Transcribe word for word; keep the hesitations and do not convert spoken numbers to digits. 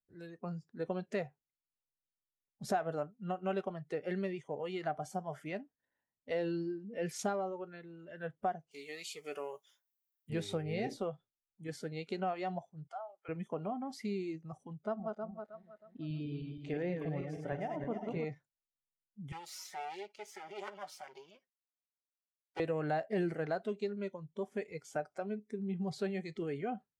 le, le comenté. O sea, perdón, no, no le comenté. Él me dijo, oye, ¿la pasamos bien el, el sábado con el, en el parque? Y yo dije, pero yo soñé eso. Yo soñé que nos habíamos juntado. Pero me dijo, no, no, si nos juntamos. Y quedé como extrañado porque yo sé que ese día no salí. Pero la, el relato que él me contó fue exactamente el mismo sueño que tuve yo.